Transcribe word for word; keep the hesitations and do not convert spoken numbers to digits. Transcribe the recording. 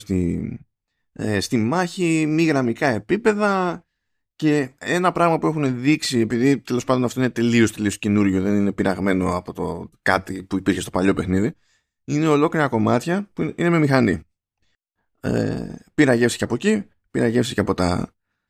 στη, ε, στη μάχη, μη γραμμικά επίπεδα. Και ένα πράγμα που έχουν δείξει, επειδή τέλος πάντων αυτό είναι τελείως τελείως καινούριο, δεν είναι πειραγμένο από το κάτι που υπήρχε στο παλιό παιχνίδι, είναι ολόκληρα κομμάτια που είναι με μηχανή. Ε, πήρα γεύση και από εκεί, πήρα γεύση και από τα,